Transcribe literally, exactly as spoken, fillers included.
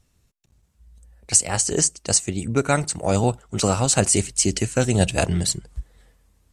Das erste ist, dass für den Übergang zum Euro unsere Haushaltsdefizite verringert werden müssen.